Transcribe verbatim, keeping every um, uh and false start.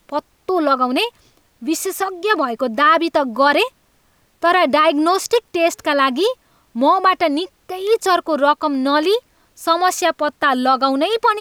पत्तो लगाउने विशेषज्ञ भएको दावी त गरेँ तर डायग्नोस्टिक टेस्टका लागि मबाट निकै चर्को रकम नलिई समस्या पत्ता लगाउनै पनि